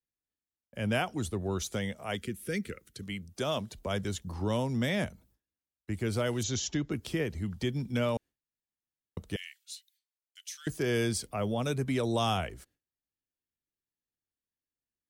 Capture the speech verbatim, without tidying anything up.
And that was the worst thing I could think of, to be dumped by this grown man, because I was a stupid kid who didn't know games. The truth is, I wanted to be alive.